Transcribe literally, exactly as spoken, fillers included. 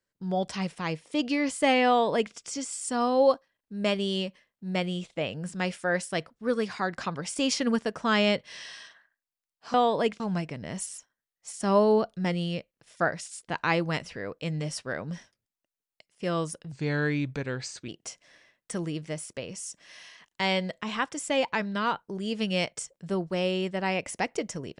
multi five-figure sale. Like just so many, many things. My first like really hard conversation with a client. Oh, like, oh my goodness. So many firsts that I went through in this room. It feels very bittersweet to leave this space. And I have to say, I'm not leaving it the way that I expected to leave